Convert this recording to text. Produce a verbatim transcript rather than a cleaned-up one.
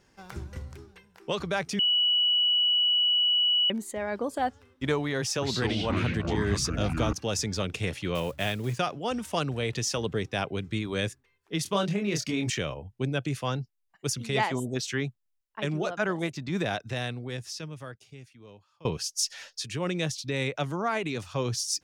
Welcome back to... I'm Sarah Golseth. You know, we are celebrating one hundred years of God's Blessings on K F U O, and we thought one fun way to celebrate that would be with a spontaneous game show. Wouldn't that be fun? With some K F U O yes. history? I and what better this. way to do that than with some of our K F U O hosts? So joining us today, a variety of hosts